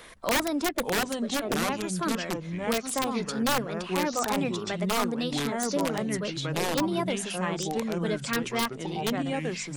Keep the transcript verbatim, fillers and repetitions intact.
Old antipathies, which had never slumbered, were excited to new and terrible energy by the combination of stimulants which, in any other society, would have counteracted each other.